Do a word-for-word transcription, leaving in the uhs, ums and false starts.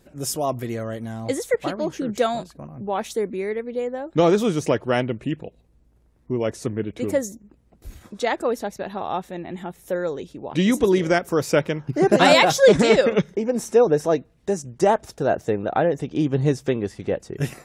the swab video right now. Is this for people who don't wash their beard every day, though? No, this was just like random people who like submitted to because him. Jack always talks about how often and how thoroughly he washes. Do you believe beard. that for a second? Yeah, I actually do. Even still, there's like there's depth to that thing that I don't think even his fingers could get to.